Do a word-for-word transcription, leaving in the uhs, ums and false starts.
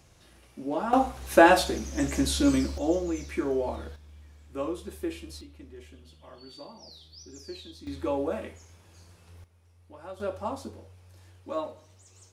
While fasting and consuming only pure water, those deficiency conditions are resolved. The deficiencies go away. Well, how's that possible? Well,